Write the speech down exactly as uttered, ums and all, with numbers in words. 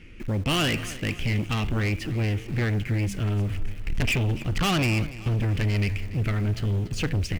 robotics that can operate with varying degrees of potential autonomy under dynamic environmental circumstances.